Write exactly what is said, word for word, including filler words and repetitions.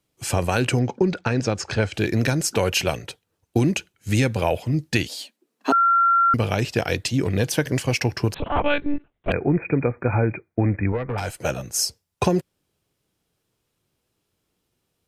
Verwaltung und Einsatzkräfte in ganz Deutschland. Und wir brauchen dich. Im Bereich der I T- und Netzwerkinfrastruktur zu arbeiten. Bei uns stimmt das Gehalt und die Work-Life-Balance. Kommt